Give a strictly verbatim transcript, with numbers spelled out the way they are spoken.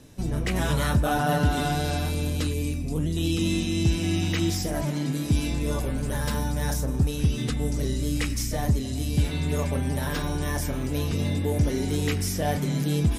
Nang binabalik muli sa dilim, yoko na nga sa may bumalik sa dilim, yoko na nga sa may bumalik sa dilim.